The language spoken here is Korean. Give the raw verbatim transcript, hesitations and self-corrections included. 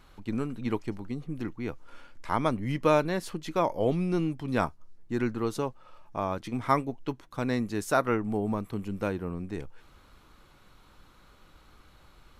보기는 이렇게 보기는 힘들고요. 다만 위반의 소지가 없는 분야, 예를 들어서 아, 지금 한국도 북한에 이제 쌀을 뭐 오만 톤 준다 이러는데요.